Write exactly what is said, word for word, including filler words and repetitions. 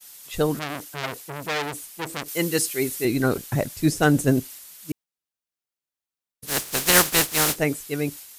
children uh, in various different industries. You know, I have two sons in the business, so they're busy on Thanksgiving.